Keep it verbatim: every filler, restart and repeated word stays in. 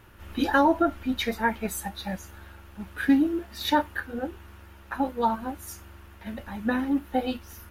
The album features artists such as Mupreme Shakur, Outlawz, and Iman Faiz.